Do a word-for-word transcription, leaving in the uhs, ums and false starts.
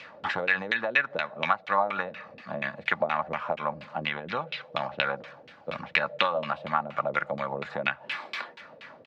Sobre el nivel de alerta, lo más probable eh, es que podamos bajarlo a nivel dos. Vamos a ver, nos queda toda una semana para ver cómo evoluciona